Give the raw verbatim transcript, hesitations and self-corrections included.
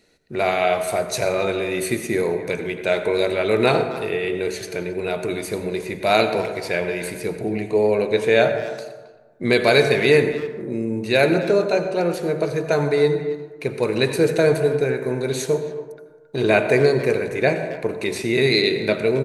la fachada del edificio permita colgar la lona, eh, no existe ninguna prohibición municipal porque sea un edificio público o lo que sea, me parece bien. Mm, Ya no tengo tan claro si me parece tan bien que por el hecho de estar enfrente del Congreso la tengan que retirar, porque si eh, la pregunta